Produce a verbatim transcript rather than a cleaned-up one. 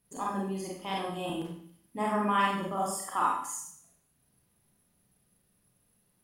on the music panel game. Never mind the bus cocks.